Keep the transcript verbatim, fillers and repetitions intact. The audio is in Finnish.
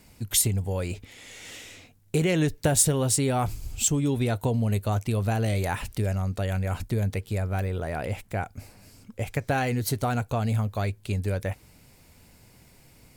yksin voi edellyttää sellaisia sujuvia kommunikaatiovälejä työnantajan ja työntekijän välillä, ja ehkä, ehkä tämä ei nyt sitten ainakaan ihan kaikkiin työte